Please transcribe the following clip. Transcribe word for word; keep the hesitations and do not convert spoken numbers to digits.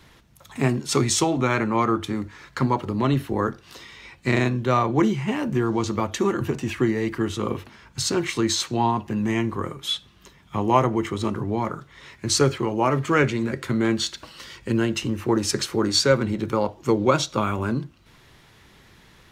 And so he sold that in order to come up with the money for it. And uh, what he had there was about two hundred fifty-three acres of essentially swamp and mangroves, a lot of which was underwater. And so through a lot of dredging that commenced in nineteen forty-six forty-seven, he developed the West Island,